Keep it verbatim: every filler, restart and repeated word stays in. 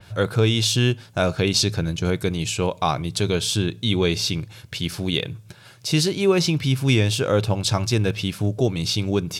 儿科医师，那儿科医师可能就会跟你说啊，你这个是异位性皮肤炎。其实异位性皮肤炎是儿童常见的皮肤过敏性问题，